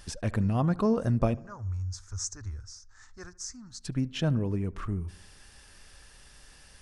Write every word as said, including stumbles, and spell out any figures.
is economical and by no means fastidious, yet it seems to be generally approved.